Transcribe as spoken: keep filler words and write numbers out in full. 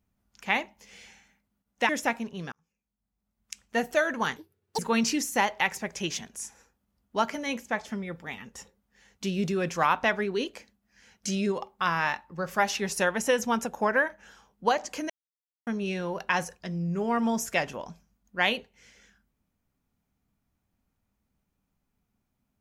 Okay? That's your second email. The third one is going to set expectations. What can they expect from your brand? Do you do a drop every week? Do you uh, refresh your services once a quarter? What can they expect from you as a normal schedule, right?